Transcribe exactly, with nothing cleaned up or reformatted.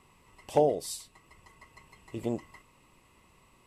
Pulse. He can